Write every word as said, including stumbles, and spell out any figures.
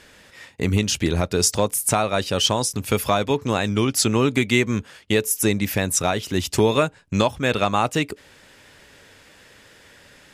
Im Hinspiel hatte es trotz zahlreicher Chancen für Freiburg nur ein null zu null gegeben. Jetzt sehen die Fans reichlich Tore, noch mehr Dramatik.